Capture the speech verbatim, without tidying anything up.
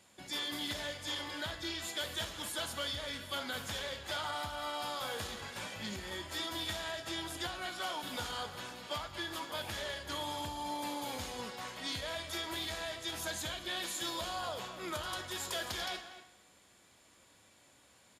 Едем, едем на дискотеку со своей фанатекой. Едем, едем с гаража угнав папину победу. Едем, едем в соседнее село на дискотеку.